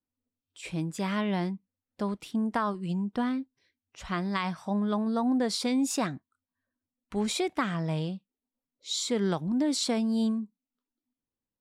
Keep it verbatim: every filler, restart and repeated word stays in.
全家人都听到云端传来轰隆隆的声响，不是打雷，是龙的声音。